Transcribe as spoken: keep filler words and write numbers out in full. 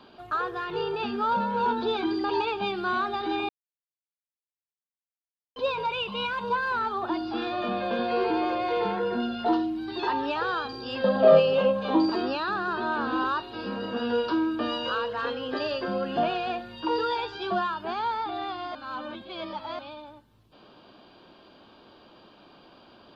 आजानी ने गो फिर मेरे मांगले ये मरी ते आठाओ अच्छे अन्या ये गोए अन्या आजानी ने गोले तुए शिवाबे ना फिर